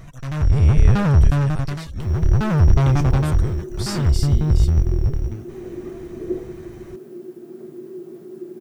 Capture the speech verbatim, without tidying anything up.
et euh, devenir athlétique. Et je pense que si, si, si